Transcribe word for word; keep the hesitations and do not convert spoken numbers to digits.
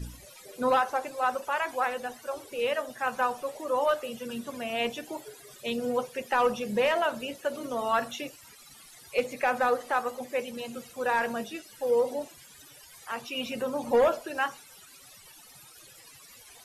No lado, só que do lado paraguaio da fronteira, um casal procurou atendimento médico em um hospital de Bela Vista do Norte. Esse casal estava com ferimentos por arma de fogo, atingido no rosto e nas